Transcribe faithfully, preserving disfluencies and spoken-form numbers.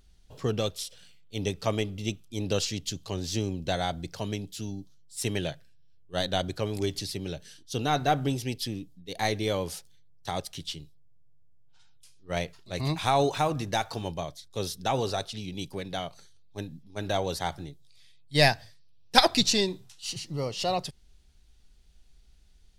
products in the comedy industry to consume that are becoming too similar, right? That are becoming way too similar. So now that brings me to the idea of Tout Kitchen, right? Like mm-hmm. how how did that come about? Because that was actually unique when that when when that was happening. Yeah, Tout Kitchen. Sh- well, shout out to